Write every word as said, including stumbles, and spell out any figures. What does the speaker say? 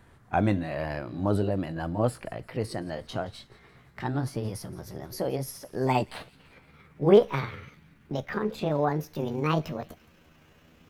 I mean, uh, Muslim in a mosque, a Christian in a church, cannot say he's a Muslim. So it's like we are, the country wants to unite with